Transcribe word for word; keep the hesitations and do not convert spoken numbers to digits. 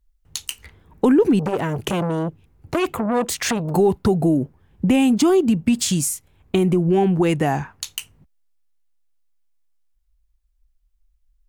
olumide and kemi take road trip go Togo. They enjoy the beaches and the warm weather.